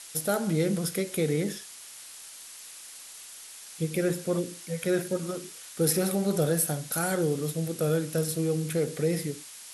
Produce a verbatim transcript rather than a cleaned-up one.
Están bien, ¿vos qué querés? ¿Qué querés por, qué querés por, lo- pues que los computadores están caros, los computadores ahorita se subió mucho de precio.